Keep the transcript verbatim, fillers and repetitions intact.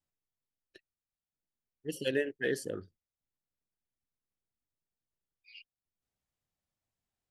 اسأل انت اسأل.